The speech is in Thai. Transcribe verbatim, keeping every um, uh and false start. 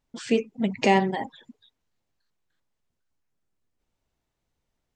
ฟิตเหมือนกันอ่ะ